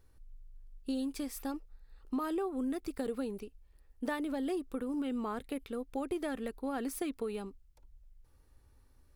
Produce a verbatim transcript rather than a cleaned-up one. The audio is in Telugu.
ఏం చేస్తాం, మాలో ఉన్నతి కరువైంది, దానివల్ల ఇప్పుడు మేం మార్కెట్లో పోటీదారులకు అలుసైపోయాం.